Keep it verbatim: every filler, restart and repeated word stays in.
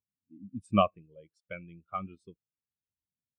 it's nothing. Like spending hundreds of